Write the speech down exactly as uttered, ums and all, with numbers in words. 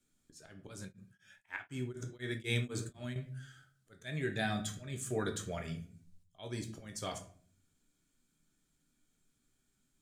I wasn't happy with the way the game was going. But then you're down twenty-four to twenty, all these points off